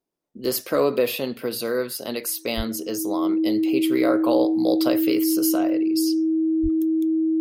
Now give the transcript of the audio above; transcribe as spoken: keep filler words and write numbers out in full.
This prohibition preserves and expands Islam in patriarchal, multi-faith societies.